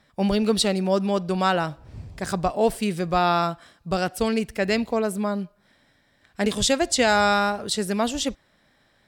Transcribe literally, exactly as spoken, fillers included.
אומרים גם שאני מאוד מאוד דומה לה, ככה באופי וברצון להתקדם כל הזמן. אני חושבת שה... שזה משהו ש...